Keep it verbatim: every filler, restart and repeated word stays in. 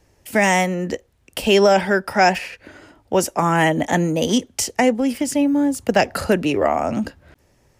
friend Kayla, her crush was on a Nate, I believe his name was, but that could be wrong.